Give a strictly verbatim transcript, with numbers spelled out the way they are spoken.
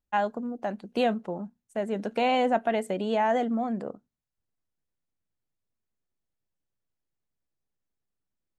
dado como tanto tiempo. O sea, siento que desaparecería del mundo.